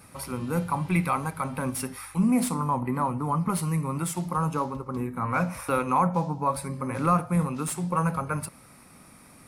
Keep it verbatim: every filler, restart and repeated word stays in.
வந்து கம்ப்ளீட்டான கண்டென்ட்ஸ். உண்மையை சொல்லணும் அப்படின்னா வந்து ஒன் பிளஸ் வந்து இங்கே வந்து சூப்பரான ஜாப் வந்து பண்ணியிருக்காங்க. நாட் பாப் பாக்ஸ் வின் பண்ண எல்லாருக்குமே வந்து சூப்பரான கண்டென்ட்ஸ்